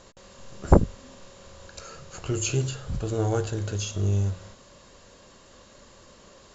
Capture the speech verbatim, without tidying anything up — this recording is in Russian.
включить познаватель точнее